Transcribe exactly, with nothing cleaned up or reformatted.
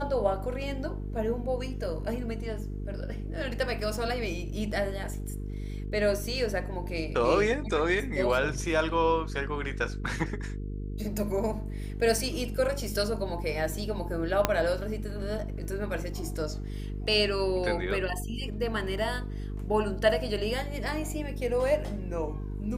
cuando va corriendo, parece un bobito. Ay, no mentiras, perdón. Ahorita me quedo sola y, me, y, y allá. Pero sí, o sea, como que... Todo eh, bien, todo bien. Chistoso. Igual si algo, si algo gritas. Tocó. Pero sí, It corre chistoso, como que así, como que de un lado para el otro, así, entonces me parece chistoso. Pero, pero así de, de manera voluntaria que yo le diga, ay, sí, me quiero ver, no. No,